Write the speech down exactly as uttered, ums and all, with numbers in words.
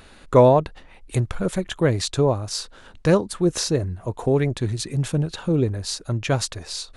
God, in perfect grace to us, dealt with sin according to his infinite holiness and justice.